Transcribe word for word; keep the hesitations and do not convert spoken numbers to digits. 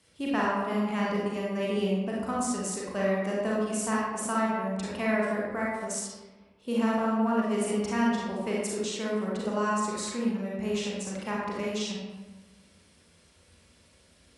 He bowed and handed the young lady in, but Constance declared that though he sat beside her and took care of her at breakfast, he had on one of his intangible fits which drove her to the last extreme of impatience and captivation.